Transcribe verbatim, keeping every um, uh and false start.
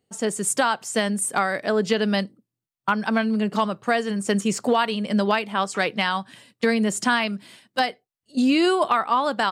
process has stopped since our illegitimate, I'm, I'm not even going to call him a president since he's squatting in the White House right now during this time. But you are all about